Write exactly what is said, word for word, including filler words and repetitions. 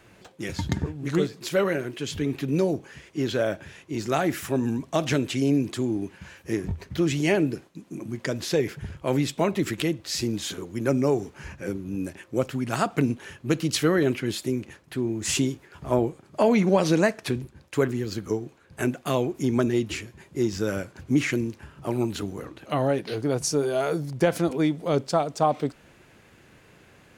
Yes, because it's very interesting to know his uh, his life from Argentine to uh, to the end, we can say, of his pontificate, since uh, we don't know um, what will happen. But it's very interesting to see how how he was elected twelve years ago and how he managed his uh, mission around the world. All right, that's uh, definitely a to- topic.